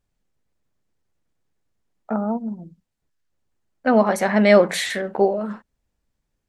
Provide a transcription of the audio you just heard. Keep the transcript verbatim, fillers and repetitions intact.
哦，那我好像还没有吃过。